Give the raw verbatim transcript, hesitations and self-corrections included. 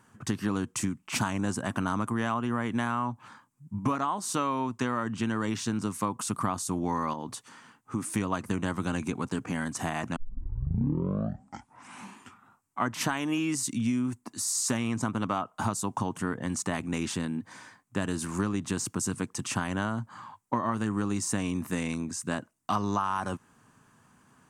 particular to China's economic reality right now. But also there are generations of folks across the world who feel like they're never going to get what their parents had. Are Chinese youth saying something about hustle culture and stagnation that is really just specific to China? Or are they really saying things that a lot of